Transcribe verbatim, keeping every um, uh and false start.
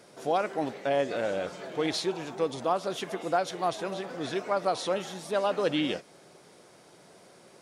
Fora, como é, é conhecido de todos nós, as dificuldades que nós temos, inclusive com as ações de zeladoria.